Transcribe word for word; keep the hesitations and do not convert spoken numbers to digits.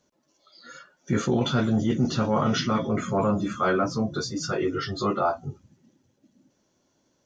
Wir verurteilen jeden Terroranschlag und fordern die Freilassung des israelischen Soldaten.